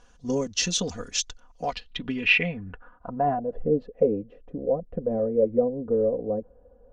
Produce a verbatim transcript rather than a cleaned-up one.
Lord Chislehurst ought to be ashamed, a man of his age, to want to marry a young girl like